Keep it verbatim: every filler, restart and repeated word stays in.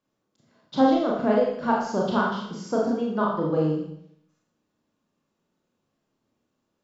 charging a credit card surcharge is certainly not the way